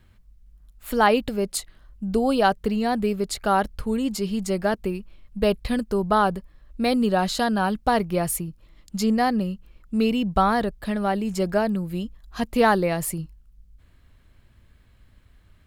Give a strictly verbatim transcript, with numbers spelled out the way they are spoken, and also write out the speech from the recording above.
Flight ਵਿੱਚ ਦੋ ਯਾਤਰੀਆਂ ਦੇ ਵਿਚਕਾਰ ਥੋੜ੍ਹੀ ਜਿਹੀ ਜਗ੍ਹਾ 'ਤੇ ਬੈਠਣ ਤੋਂ ਬਾਅਦ ਮੈਂ ਨਿਰਾਸ਼ਾ ਨਾਲ ਭਰ ਗਿਆ ਸੀ ਜਿਨ੍ਹਾਂ ਨੇ ਮੇਰੀ ਬਾਂਹ ਰੱਖਣ ਵਾਲੀ ਜਗ੍ਹਾ ਨੂੰ ਵੀ ਹਥਿਆ ਲਿਆ ਸੀ।